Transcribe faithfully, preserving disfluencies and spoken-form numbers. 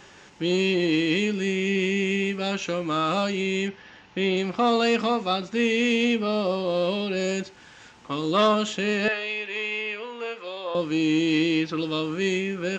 vili vashomayim vim cholecho vatzdi voretz kol asher iri ulevavi ulevavi